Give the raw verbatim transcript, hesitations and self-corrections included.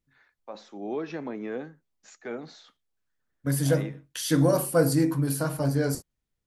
Faço hoje, amanhã, descanso. Mas você já Aí, chegou a fazer, começar a fazer as